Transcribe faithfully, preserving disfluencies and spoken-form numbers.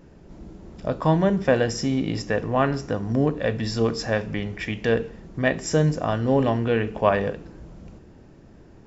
a common fallacy is that once the mood episodes have been treated medicines are no longer required